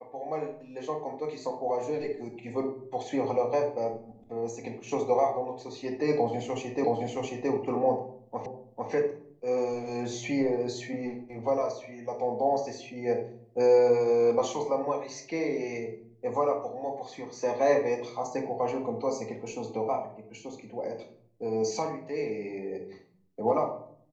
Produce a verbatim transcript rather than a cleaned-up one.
Pour moi, les gens comme toi qui sont courageux et que- qui veulent poursuivre leur rêve, bah, euh, c'est quelque chose de rare dans notre société, dans une société, dans une société où tout le monde, en, en fait, euh, suit, euh, suit, voilà, suit la tendance et suit euh, la chose la moins risquée. Et, et voilà, pour moi, poursuivre ses rêves et être assez courageux comme toi, c'est quelque chose de rare, quelque chose qui doit être euh, saluté. Et, et voilà.